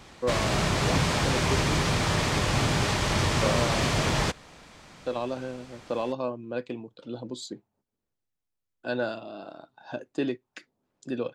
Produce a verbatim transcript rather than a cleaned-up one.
طلع لها طلع لها ملاك الموت، قال لها بصي انا هقتلك دلوقتي